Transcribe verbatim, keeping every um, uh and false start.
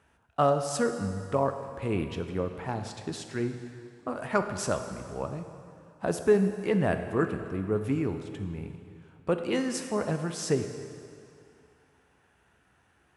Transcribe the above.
A certain dark page of your past history, uh, help yourself, me boy, has been inadvertently revealed to me, but is forever safe.